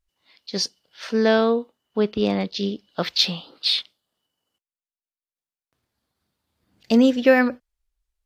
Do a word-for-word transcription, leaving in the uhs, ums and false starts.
Just flow with the energy of change. And if you're